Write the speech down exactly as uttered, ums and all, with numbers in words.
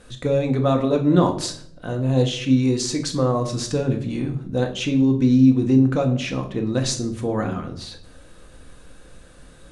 is going about eleven knots, and as she is six miles astern of you, that she will be within gunshot in less than four hours.